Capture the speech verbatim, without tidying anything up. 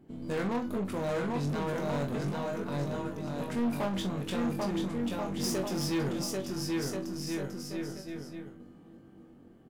The remote controller is now at a trim function of channel function is set to zero. Set to zero. Set to zero. Set to zero.